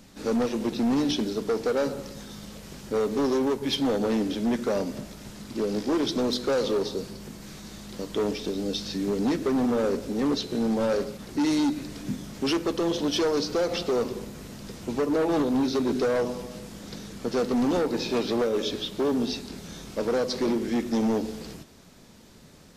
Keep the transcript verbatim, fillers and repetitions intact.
а может быть и меньше, или за полтора, было его письмо моим землякам, где он горестно высказывался о том, что, значит, его не понимает, не воспринимает. И уже потом случалось так, что в Барнаул он не залетал, хотя там много сейчас желающих вспомнить о братской любви к нему.